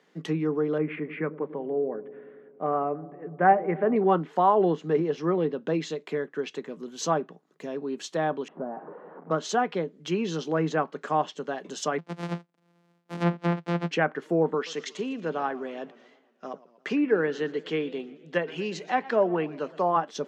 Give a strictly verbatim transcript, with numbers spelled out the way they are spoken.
into your relationship with the Lord. Um, that if anyone follows me is really the basic characteristic of the disciple. Okay, we've established that. But second, Jesus lays out the cost of that disciple. Chapter four, verse sixteen that I read, uh, Peter is indicating that he's echoing the thoughts of